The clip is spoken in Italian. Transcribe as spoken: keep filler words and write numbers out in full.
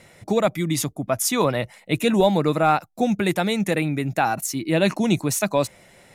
ancora più disoccupazione e che l'uomo dovrà completamente reinventarsi, e ad alcuni questa cosa